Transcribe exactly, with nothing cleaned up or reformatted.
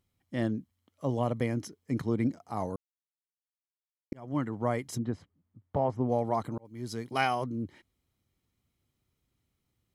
and a lot of bands, including ours. I wanted to write some just balls to the wall rock and roll music, loud and